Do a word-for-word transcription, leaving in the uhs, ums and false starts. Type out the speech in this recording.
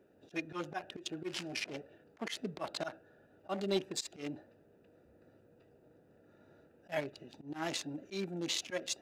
so it goes back to its original shape. Push the butter underneath the skin. There it is, nice and evenly stretched